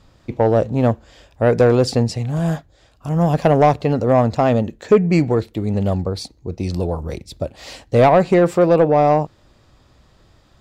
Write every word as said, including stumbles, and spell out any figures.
people that, you know, are out there listening saying, ah, I don't know, I kind of locked in at the wrong time, and it could be worth doing the numbers with these lower rates. But they are here for a little while.